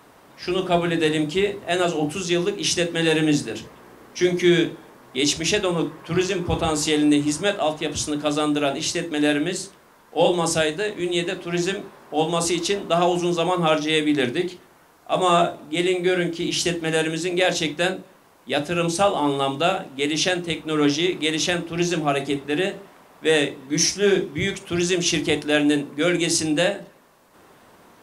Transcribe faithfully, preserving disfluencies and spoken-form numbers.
şunu kabul edelim ki en az otuz yıllık işletmelerimizdir. Çünkü geçmişe dönük turizm potansiyelinde hizmet altyapısını kazandıran işletmelerimiz olmasaydı Ünye'de turizm olması için daha uzun zaman harcayabilirdik. Ama gelin görün ki işletmelerimizin gerçekten yatırımsal anlamda gelişen teknoloji, gelişen turizm hareketleri ve güçlü büyük turizm şirketlerinin gölgesinde